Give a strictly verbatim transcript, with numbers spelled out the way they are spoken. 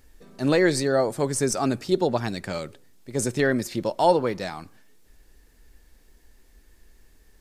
And Layer zero focuses on the people behind the code, because Ethereum is people all the way down.